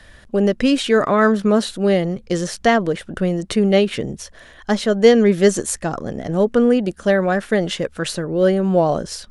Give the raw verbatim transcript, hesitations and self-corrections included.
When the peace your arms must win is established between the two nations, I shall then revisit Scotland and openly declare my friendship for Sir William Wallace.